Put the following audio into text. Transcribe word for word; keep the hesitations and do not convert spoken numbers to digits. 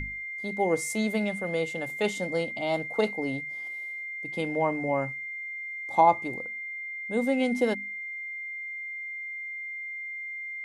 people receiving information efficiently and quickly became more and more popular. Moving into the